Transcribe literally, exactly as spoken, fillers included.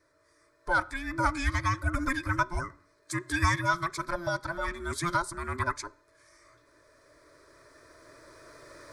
Party വിഭാഗീയതകൾ കൊടും ഭരിക്കണ്ടപ്പോൾ ചുറ്റിലായിരുന്ന നക്ഷത്രം മാത്രമായിരുന്നു ശിവദാസ് മേനോന്റെ പക്ഷം.